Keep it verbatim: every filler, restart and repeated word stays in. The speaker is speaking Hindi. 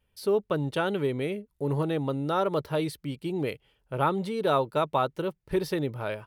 सौ पंचानवे में, उन्होंने मन्नार मथाई स्पीकिंग में रामजी राव का पात्र फिर से निभाया।